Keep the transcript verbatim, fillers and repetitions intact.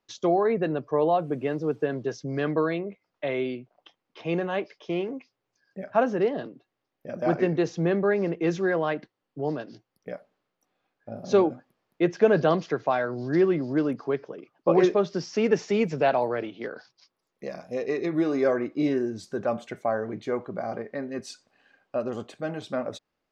story, then the prologue begins with them dismembering a Canaanite king. Yeah. How does it end? Yeah, that, with them dismembering an Israelite woman. Yeah. Uh, so it's going to dumpster fire really, really quickly. But we're it, supposed to see the seeds of that already here. Yeah, it, it really already is the dumpster fire. We joke about it. And it's uh, there's a tremendous amount of